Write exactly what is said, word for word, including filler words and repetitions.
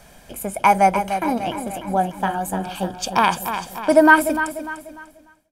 as ever, the Canon X S one thousand H S with a massive